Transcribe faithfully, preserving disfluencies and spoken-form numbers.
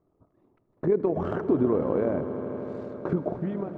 그게 또 확 또 늘어요. 예. 그 고비만